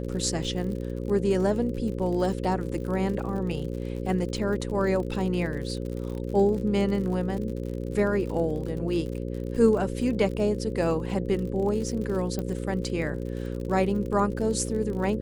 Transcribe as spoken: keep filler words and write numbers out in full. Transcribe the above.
procession were the eleven people left out of the Grand Army and the Territorial Pioneers, old men and women, very old and weak, who a few decades ago had been boys and girls of the frontier, riding broncos through the rank